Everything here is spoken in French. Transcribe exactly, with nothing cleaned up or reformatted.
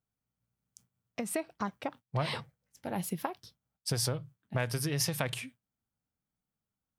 S F A K? Ouais. C'est pas la C F A C? C'est ça. Ben, tu dis S F A Q?